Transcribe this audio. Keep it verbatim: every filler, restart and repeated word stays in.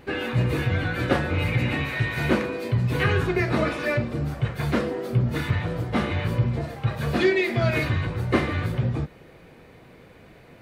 Answer me a question. Do you need money?